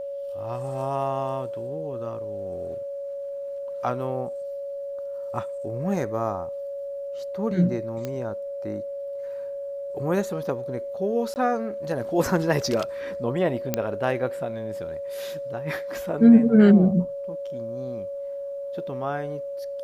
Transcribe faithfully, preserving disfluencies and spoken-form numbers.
あー、どうだろう。あの、あ、思えば、一人でうん。飲み屋って思い出してました。僕ね、高さんじゃない、高さんじゃない、違う。飲み屋に行くんだから大学さんねんですよね。大学3うん。年のうん。時に、ちょっと前に